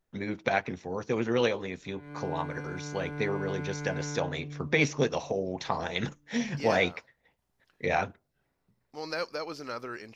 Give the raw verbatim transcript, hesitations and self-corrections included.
moved back and forth. It was really only a few kilometers. Like they were really just at a stalemate for basically the whole time. Yeah. Like, yeah. Well, that that was another interesting